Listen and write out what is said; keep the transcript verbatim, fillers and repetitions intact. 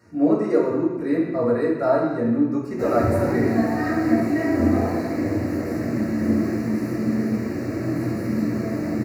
ಮೋದಿಯವರು ಪ್ರೇಮ್ ಅವರೇ ತಾಯಿಯನ್ನು ದುಃಖಿತರಾಗಿಸಬೇಕು.